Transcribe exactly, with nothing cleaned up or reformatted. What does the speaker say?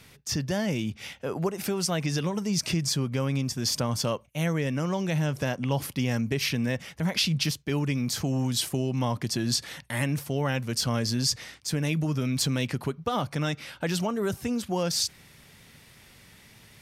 Today, uh, what it feels like is a lot of these kids who are going into the startup area no longer have that lofty ambition. They're, they're actually just building tools for marketers and for advertisers to enable them to make a quick buck. And I, I just wonder, are things worse